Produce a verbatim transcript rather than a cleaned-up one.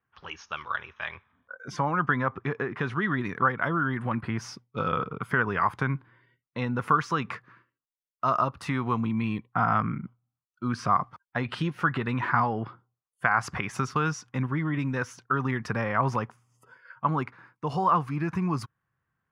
place them or anything. So I want to bring up, because rereading it, right? I reread One Piece uh, fairly often, and the first like uh, up to when we meet um, Usopp, I keep forgetting how fast paced this was. And rereading this earlier today, I was like, I'm like, the whole Alvida thing was